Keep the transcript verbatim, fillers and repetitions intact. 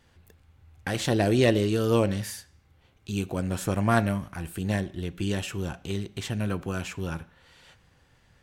a ella la vida le dio dones y que cuando su hermano al final le pide ayuda, él, ella no lo puede ayudar.